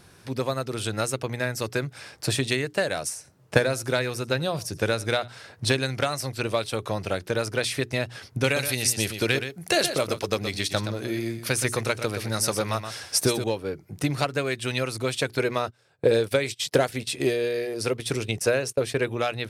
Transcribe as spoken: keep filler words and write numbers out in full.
budowana drużyna, zapominając o tym, co się dzieje teraz. Teraz grają zadaniowcy, teraz gra Jalen Brunson, który walczy o kontrakt, teraz gra świetnie Dorian Finney-Smith, który, który też prawdopodobnie gdzieś tam kwestie kontraktowe, finansowe ma z tyłu głowy. Tim Hardaway junior z gościa, który ma wejść, trafić, zrobić różnicę, stał się regularnie